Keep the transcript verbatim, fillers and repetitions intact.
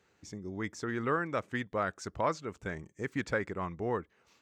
single week. So you learn that feedback's a positive thing if you take it on board.